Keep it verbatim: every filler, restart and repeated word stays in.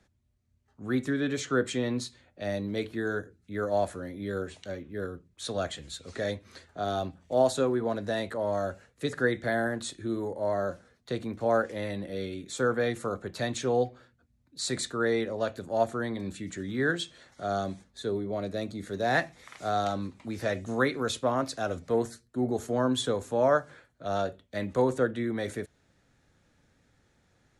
read through the descriptions and make your your offering, your uh, your selections, okay? Um, also, we want to thank our fifth grade parents who are taking part in a survey for a potential sixth grade elective offering in future years. Um, so we want to thank you for that. Um, we've had great response out of both Google Forms so far, uh, and both are due May fifteenth.